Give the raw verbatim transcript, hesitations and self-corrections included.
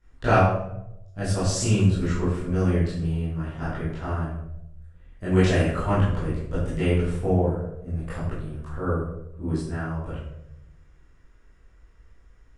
Doubt, I saw scenes which were familiar to me in my happier time, and which I had contemplated but the day before in the company of her who was now but